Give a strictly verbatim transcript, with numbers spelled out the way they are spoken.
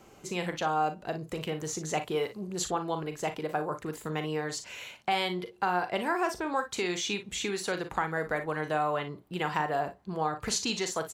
At her job, I'm thinking of this executive, this one woman executive I worked with for many years, and uh, and her husband worked too. She she was sort of the primary breadwinner though, and you know had a more prestigious, let's